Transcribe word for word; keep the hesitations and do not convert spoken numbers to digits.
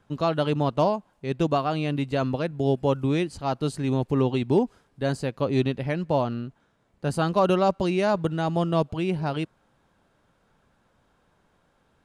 Jengkal dari Moto, yaitu barang yang dijamret berupa duit seratus lima puluh ribu dan sekor unit handphone. Tersangka adalah pria bernama Nopri Hari